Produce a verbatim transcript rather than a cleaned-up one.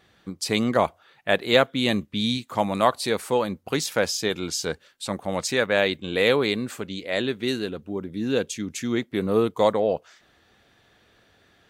tænker, at Airbnb kommer nok til at få en prisfastsættelse, som kommer til at være i den lave ende, fordi alle ved eller burde vide, at tyve tyve ikke bliver noget godt år.